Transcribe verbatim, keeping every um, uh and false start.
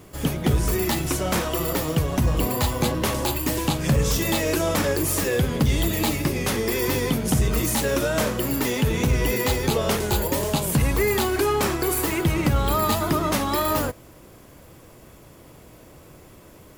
Gözlerim sana, her şeye rağmen sevgilim, seni seven biri var. Seviyorum seni ya.